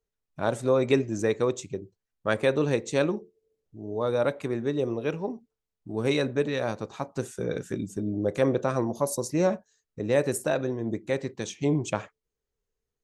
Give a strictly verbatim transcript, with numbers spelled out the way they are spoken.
عارف اللي هو جلد زي كاوتش كده. بعد كده دول هيتشالوا، واجي اركب البليه من غيرهم، وهي البليه هتتحط في في في المكان بتاعها المخصص ليها، اللي هي تستقبل من بكات التشحيم شحن.